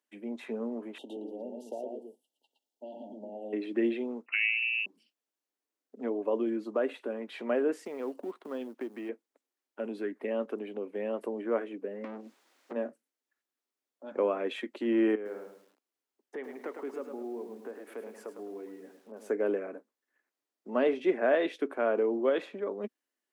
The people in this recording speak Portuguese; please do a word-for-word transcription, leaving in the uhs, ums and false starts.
vinte e um, vinte e dois anos, sabe? Mas desde então eu valorizo bastante. Mas assim, eu curto uma M P B, anos oitenta, anos noventa, um Jorge Ben, né? Eu acho que tem muita coisa boa, muita referência boa aí nessa galera. Mas de resto, cara, eu gosto de alguns